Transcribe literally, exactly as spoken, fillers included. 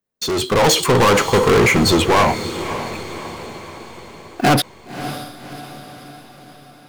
but also for large corporations as well.